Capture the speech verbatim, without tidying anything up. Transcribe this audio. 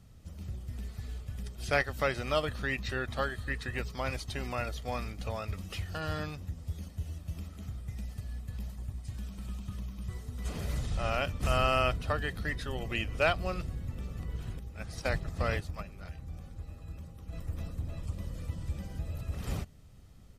Sacrifice another creature. Target creature gets minus two, minus one until end of turn. Alright, uh, target creature will be that one. I sacrifice my knight.